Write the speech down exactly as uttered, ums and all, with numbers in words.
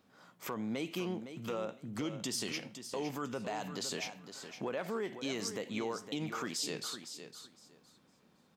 from making, from making the good the decision good over the bad over decision. The bad decision. Whatever it Whatever is that your increase, increase is, is,